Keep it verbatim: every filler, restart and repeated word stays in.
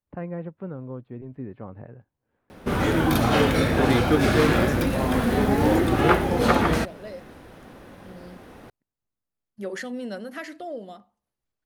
他应该是不能够决定自己的状态的。人类，嗯，有生命的，那它是动物吗？